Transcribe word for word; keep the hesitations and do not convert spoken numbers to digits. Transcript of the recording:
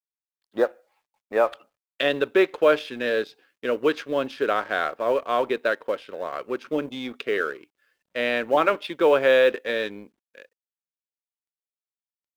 Yep. Yep. And the big question is, you know, which one should I have? I'll, I'll get that question a lot. Which one do you carry? And why don't you go ahead and